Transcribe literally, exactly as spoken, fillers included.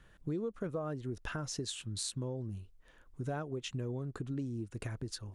We were provided with passes from Smolny, without which no one could leave the capital.